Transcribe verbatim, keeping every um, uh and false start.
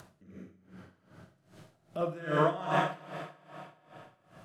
of the Aaronic